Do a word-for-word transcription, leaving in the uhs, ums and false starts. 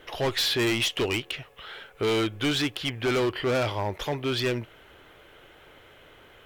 Je crois que c'est historique. Euh, deux équipes de la Haute-Loire en trente-deuxième